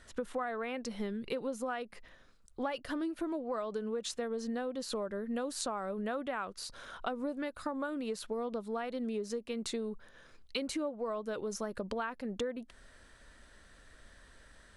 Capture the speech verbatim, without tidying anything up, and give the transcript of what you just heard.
Before I ran to him, it was like... like coming from a world in which there was no disorder, no sorrow, no doubts, a rhythmic, harmonious world of light and music into, into a world that was like a black and dirty...